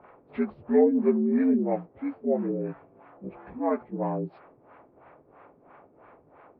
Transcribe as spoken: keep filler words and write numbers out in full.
to explain the meaning of performing it is characterized